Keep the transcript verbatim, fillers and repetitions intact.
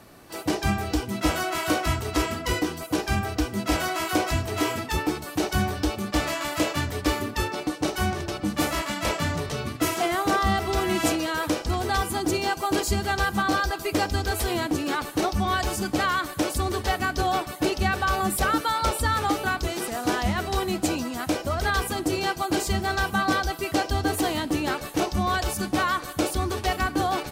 Chega na balada, fica toda sonhadinha. Não pode escutar o som do pegador e quer balançar, balançar outra vez. Ela é bonitinha, toda santinha. Quando chega na balada, fica toda sonhadinha. Não pode escutar